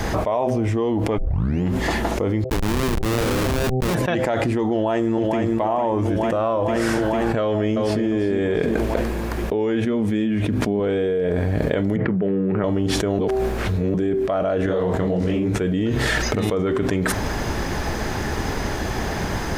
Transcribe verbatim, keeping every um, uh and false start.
pausa o jogo pra, pra vir com explicar que jogo online não online tem pausa e tal. Online, realmente, hoje eu vejo que, pô, é, é muito bom realmente ter um poder parar de jogar a qualquer momento ali pra fazer o que eu tenho que